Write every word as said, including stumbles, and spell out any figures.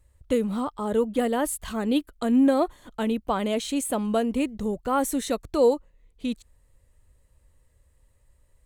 तेव्हा आरोग्याला स्थानिक अन्न आणि पाण्याशी संबंधित धोका असू शकतो ही